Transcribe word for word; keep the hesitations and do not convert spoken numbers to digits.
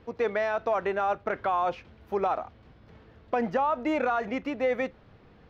उते मैं तुहाडे नाल प्रकाश फुलारा। पंजाब दी राजनीति दे विच